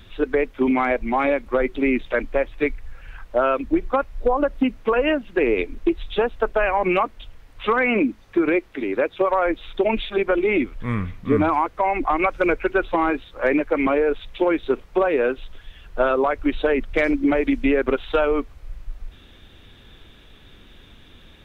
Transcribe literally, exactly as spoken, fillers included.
Sibet, whom I admire greatly, is fantastic. Um, we've got quality players there. It's just that they are not trained correctly. That's what I staunchly believe. Mm, you mm. know, I can't, I'm not going to criticize Heyneke Meyer's choice of players. Uh, like we say, it can maybe be a Brosseau